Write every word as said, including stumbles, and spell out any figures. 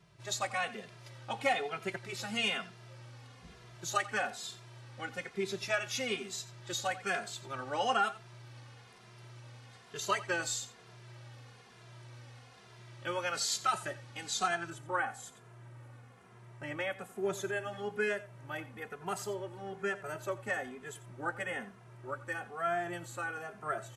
just like I did. Okay, we're going to take a piece of ham, just like this. We're going to take a piece of cheddar cheese, just like this. We're going to roll it up, just like this, and we're going to stuff it inside of this breast. Now you may have to force it in a little bit, you might have to muscle it a little bit, but that's okay. You just work it in. Work that right inside of that breast.